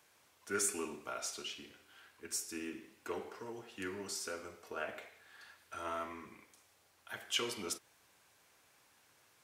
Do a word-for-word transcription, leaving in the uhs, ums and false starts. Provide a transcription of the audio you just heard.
this little bastard here. It's the GoPro Hero seven Black. Um, I've chosen this